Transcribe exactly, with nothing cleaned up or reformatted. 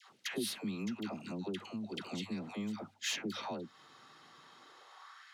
这次民主党能够通过同性恋婚姻法是靠